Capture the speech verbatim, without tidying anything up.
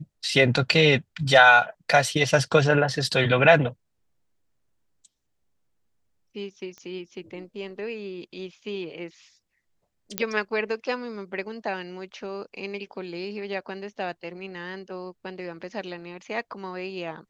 Siento que ya casi esas cosas las estoy logrando. Sí, sí, sí, sí, te entiendo y, y sí, es, yo me acuerdo que a mí me preguntaban mucho en el colegio, ya cuando estaba terminando, cuando iba a empezar la universidad, cómo veía